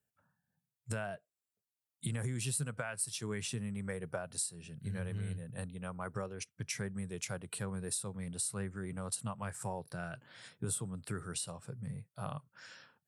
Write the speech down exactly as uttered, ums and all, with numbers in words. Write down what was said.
that, you know, he was just in a bad situation and he made a bad decision. You know mm-hmm. what I mean? And, and, you know, my brothers betrayed me. They tried to kill me. They sold me into slavery. You know, it's not my fault that this woman threw herself at me. Um,